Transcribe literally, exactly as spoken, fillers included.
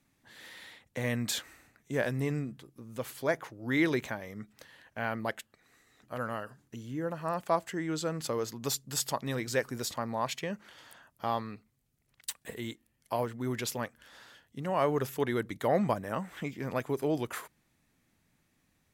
And yeah, and then the flack really came, um, like, I don't know, a year and a half after he was in. So it was this this time, nearly exactly this time last year. Um, he, I was, we were just like, you know, I would have thought he would be gone by now. He, like with all the